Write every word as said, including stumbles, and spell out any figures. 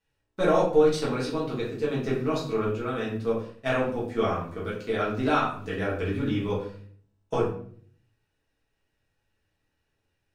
Però poi ci siamo resi conto che effettivamente il nostro ragionamento era un po' più ampio, perché al di là degli alberi di ulivo,